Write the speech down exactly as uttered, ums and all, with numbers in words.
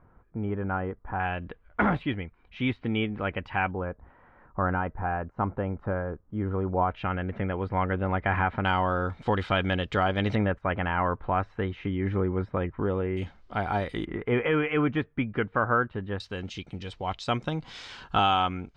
need an iPad, excuse me, she used to need like a tablet or an iPad, something to usually watch on anything that was longer than like a half an hour, forty-five minute drive. Anything that's like an hour plus, they, she usually was like really, I, I it, it, it would just be good for her to just, then she can just watch something. Um,